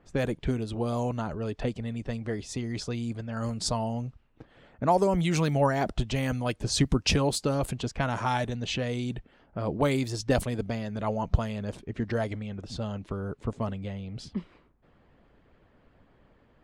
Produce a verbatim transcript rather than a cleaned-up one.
aesthetic to it as well, not really taking anything very seriously, even their own song. And although I'm usually more apt to jam like the super chill stuff and just kind of hide in the shade, uh, Waves is definitely the band that I want playing if, if you're dragging me into the sun for, for fun and games.